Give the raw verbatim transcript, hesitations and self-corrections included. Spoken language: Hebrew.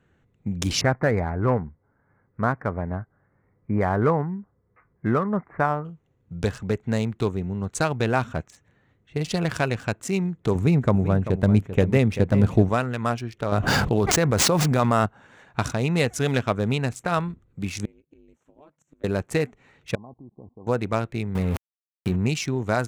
גישת היעלום. מה הכוונה? יעלום לא נוצר בתנאים טובים, הוא נוצר בלחץ. שיש עליך לחצים טובים כמובן, שאתה מתקדם, שאתה מכוון למשהו שאתה רוצה, בסוף גם החיים מייצרים לך, ומן הסתם, בשביל לפרוץ ולצאת, שמעתי את השבוע, דיברתי עם, עם מישהו, ואז